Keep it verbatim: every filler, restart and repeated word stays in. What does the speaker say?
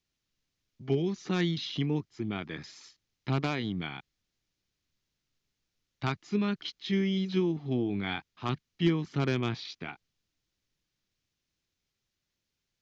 防災下妻です。ただいま。竜巻注意情報が発表されました。